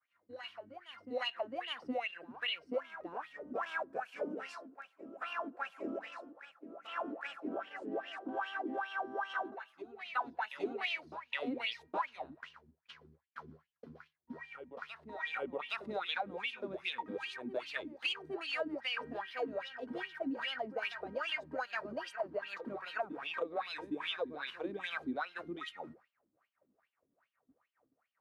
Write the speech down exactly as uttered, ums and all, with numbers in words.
Programa distribuido por el Premio Nacional de Turismo.